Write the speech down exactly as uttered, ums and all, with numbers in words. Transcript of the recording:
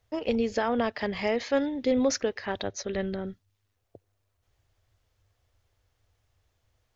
In die Sauna kann helfen, den Muskelkater zu lindern.